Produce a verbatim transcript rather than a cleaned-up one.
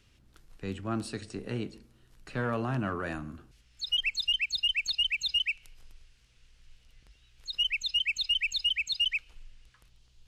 Page one sixty-eight, Carolina wren.